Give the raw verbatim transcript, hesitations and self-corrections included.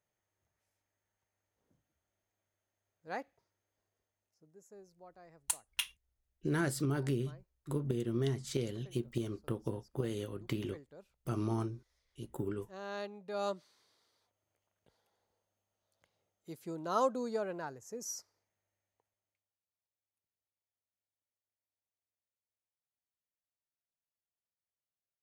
right. So, this is what I have got. Nas magi gobedo me achiel ipiem toko kwe odilo pamon ikulu. And uh, if you now do your analysis,